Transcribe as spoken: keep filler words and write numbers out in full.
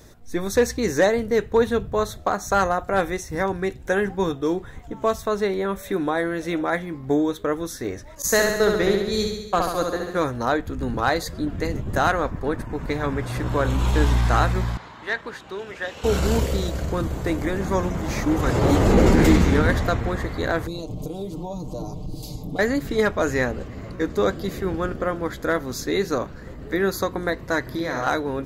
Se vocês quiserem, depois eu posso passar lá para ver se realmente transbordou e posso fazer aí uma filmagem, umas imagens boas para vocês. Sério também que passou até no jornal e tudo mais, que interditaram a ponte porque realmente ficou ali intransitável. Já é costume, já é comum que quando tem grande volume de chuva aqui na região, esta ponte aqui ela venha transbordar. Mas enfim, rapaziada, eu tô aqui filmando para mostrar a vocês, ó. Vejam só como é que tá aqui a água, onde